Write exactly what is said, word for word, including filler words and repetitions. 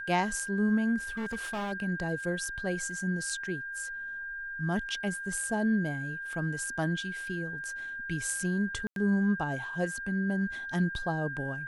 gas looming through the fog in diverse places in the streets, much as the sun may, from the spongy fields, be seen to loom by husbandman and ploughboy.